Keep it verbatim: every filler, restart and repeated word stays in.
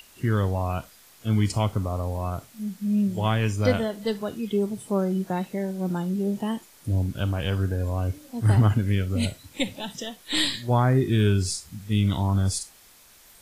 hear a lot and we talk about a lot. Mm-hmm. Why is that? Did, the, did what you do before you got here remind you of that? Well, in my everyday life, okay. reminded me of that. Gotcha. Why is being honest